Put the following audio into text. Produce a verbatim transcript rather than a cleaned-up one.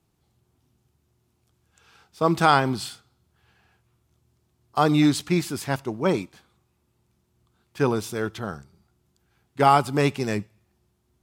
Sometimes unused pieces have to wait till it's their turn. God's making a